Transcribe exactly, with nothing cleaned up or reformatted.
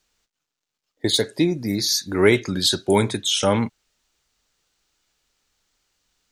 His activities greatly disappointed some